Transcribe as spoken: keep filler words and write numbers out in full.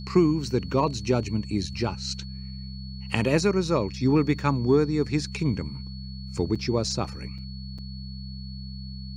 proves that God's judgment is just, and as a result you will become worthy of his kingdom, for which you are suffering.